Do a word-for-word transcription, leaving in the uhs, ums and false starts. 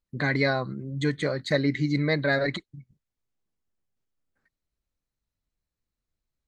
गाड़ियां जो च, चली थी जिनमें ड्राइवर की।